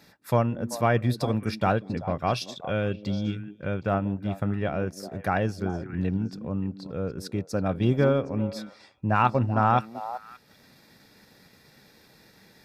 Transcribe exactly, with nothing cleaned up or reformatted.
von äh, zwei düsteren Gestalten überrascht, äh, die äh, dann die Familie als Geisel nimmt und äh, es geht seiner Wege und nach und nach